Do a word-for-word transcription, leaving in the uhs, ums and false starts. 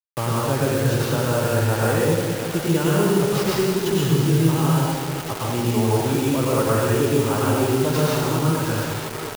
अपनी नौकरी और पढ़ाई के हालात का सामना कर